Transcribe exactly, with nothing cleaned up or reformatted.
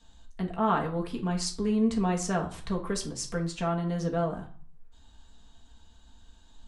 and I will keep my spleen to myself till Christmas brings John and Isabella."